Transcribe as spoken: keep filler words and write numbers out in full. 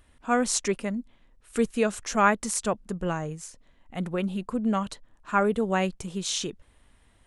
Horror-stricken, Frithiof tried to stop the blaze, and when he could not, hurried away to his ship.